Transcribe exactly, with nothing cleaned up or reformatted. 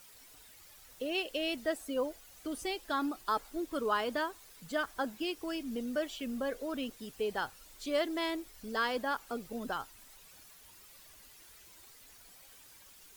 एह् एह् दस्सेओ तुसें कम्म आपूं करोआए दा जां अग्गें कोई मिंबर शिंबर होरें कीते दा चेयरमैन लाए दा अग्गों दा।